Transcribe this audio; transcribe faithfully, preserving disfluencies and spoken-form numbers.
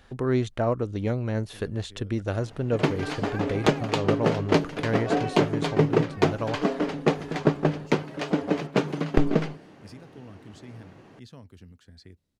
Tilbury's doubt of the young man's fitness to be the husband of Grace had been based not a little on the precariousness of his holdings in middle. Ja siinä tullaan kyllä siihen isoon kysymykseen siitä